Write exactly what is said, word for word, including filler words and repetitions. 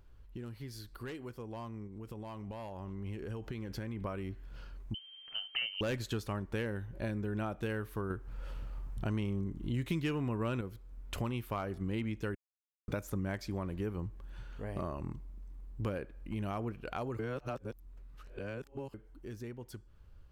You know, he's great with a long with a long ball. I mean, he'll ping it to anybody. Legs just aren't there, and they're not there for. I mean, you can give him a run of twenty-five, maybe thirty. That's the max you want to give him. Right. Um, but you know, I would I would that is able to